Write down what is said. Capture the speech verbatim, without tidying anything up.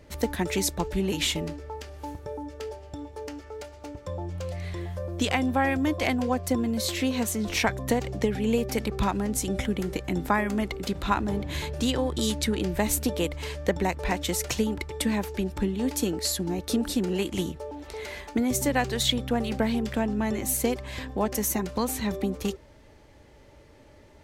the country's population. The Environment and Water Ministry has instructed the related departments, including the Environment Department, D O E, to investigate the black patches claimed to have been polluting Sungai Kim Kim lately. Minister Datuk Seri Tuan Ibrahim Tuan Man said water samples have been taken